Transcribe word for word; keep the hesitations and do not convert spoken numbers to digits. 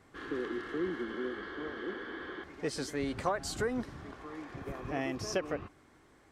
This is the kite string and separate